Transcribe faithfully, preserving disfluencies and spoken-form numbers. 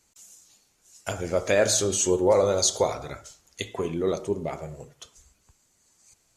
Aveva perso il suo ruolo nella squadra e quello la turbava molto.